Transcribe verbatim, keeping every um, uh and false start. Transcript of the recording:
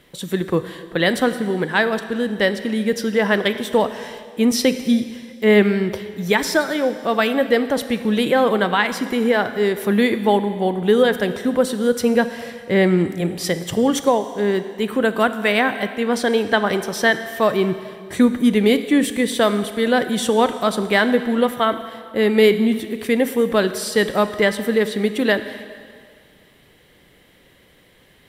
Selvfølgelig på, på landsholdsniveau, men har jo også spillet i den danske liga tidligere, har en rigtig stor indsigt i. Øhm, jeg sad jo og var en af dem, der spekulerede undervejs i det her øh, forløb, hvor du, hvor du leder efter en klub og så videre, tænker, øhm, jamen Sande Troelskov, øh, det kunne da godt være, at det var sådan en, der var interessant for en klub i det midtjyske, som spiller i sort og som gerne vil buldre frem øh, med et nyt kvindefodbold-setup. Det er selvfølgelig F C Midtjylland.